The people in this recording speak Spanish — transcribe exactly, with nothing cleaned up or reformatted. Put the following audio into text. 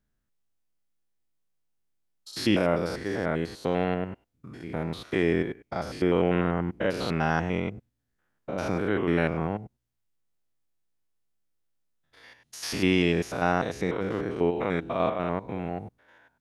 Sí, la verdad que Allison, digamos que ha sido un personaje bastante peculiar, ¿no? Sí, esa, ese encuentro que tuvo con el Papa, ¿no? Como